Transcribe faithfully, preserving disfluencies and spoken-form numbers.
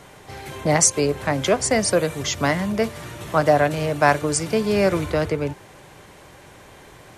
نصب پنجاه سنسور هوشمند مادران برگزیده رویداد ملی